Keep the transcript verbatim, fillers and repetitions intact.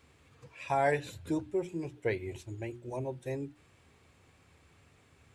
Hire two personal trainers and make one of them